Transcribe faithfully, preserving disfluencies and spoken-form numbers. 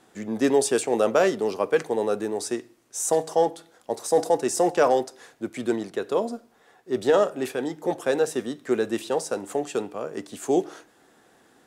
d'une dénonciation d'un bail, dont je rappelle qu'on en a dénoncé cent trente, entre cent trente et cent quarante depuis deux mille quatorze, eh bien, les familles comprennent assez vite que la défiance, ça ne fonctionne pas et qu'il faut